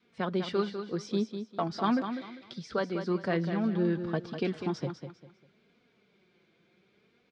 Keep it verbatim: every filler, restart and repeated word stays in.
Faire des choses aussi ensemble qui soient des occasions de pratiquer le français.